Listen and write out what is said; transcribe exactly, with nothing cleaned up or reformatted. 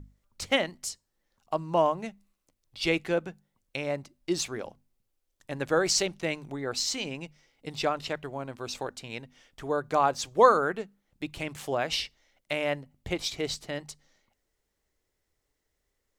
tent among Jacob and Israel. And the very same thing we are seeing in John chapter one and verse fourteen, to where God's word became flesh and pitched his tent